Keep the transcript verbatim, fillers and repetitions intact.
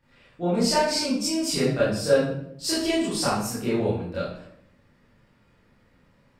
我们相信金钱本身是天主赏赐给我们的，